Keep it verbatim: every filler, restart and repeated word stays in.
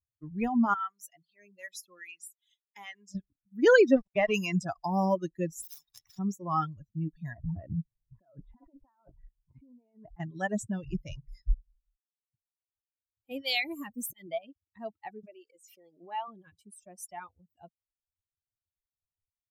real moms and hearing their stories and really just getting into all the good stuff that comes along with new parenthood. So check us out, tune in, and let us know what you think. Hey there, happy Sunday. I hope everybody is feeling well and not too stressed out with a